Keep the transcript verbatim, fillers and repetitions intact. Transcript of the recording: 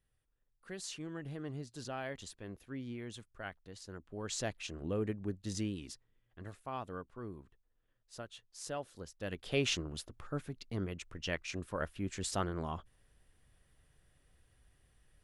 Chris humored him in his desire to spend three years of practice in a poor section loaded with disease, and her father approved. Such selfless dedication was the perfect image projection for a future son-in-law.